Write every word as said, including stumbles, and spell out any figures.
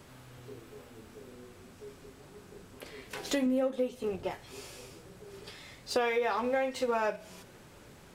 It's doing the old thing again. So yeah, I'm going to uh,